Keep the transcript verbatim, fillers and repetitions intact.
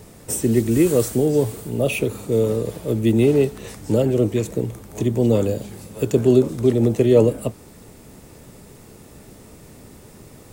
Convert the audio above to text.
Легли в основу наших э, обвинений на Нюрнбергском трибунале. Это были, были материалы